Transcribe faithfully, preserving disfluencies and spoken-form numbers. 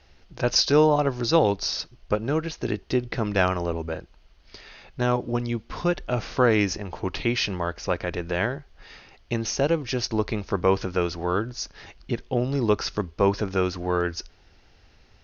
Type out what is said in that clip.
That's still a lot of results, but notice that it did come down a little bit. Now, when you put a phrase in quotation marks like I did there, instead of just looking for both of those words, it only looks for both of those words